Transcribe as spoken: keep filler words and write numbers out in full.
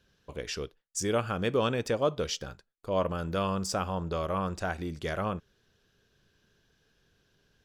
واقع شد، زیرا همه به آن اعتقاد داشتند. کارمندان، سهامداران، تحلیلگران.